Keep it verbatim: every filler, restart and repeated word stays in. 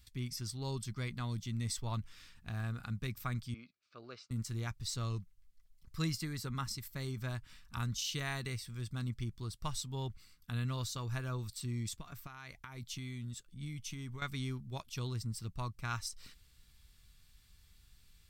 speaks. There's loads of great knowledge in this one. Um, and big thank you for listening to the episode. Please do us a massive favour and share this with as many people as possible. And then also head over to Spotify, iTunes, YouTube, wherever you watch or listen to the podcast.